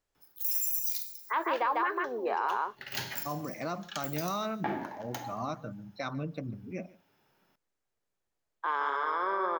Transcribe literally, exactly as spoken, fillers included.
Áo thi đấu mắc không vợ? Không, rẻ lắm, tao nhớ độ cỡ từ một trăm đến trăm rưỡi. À